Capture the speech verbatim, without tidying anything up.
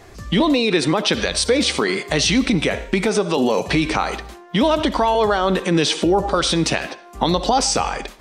You'll need as much of that space free as you can get because of the low peak height. You'll have to crawl around in this four-person tent. On the plus side,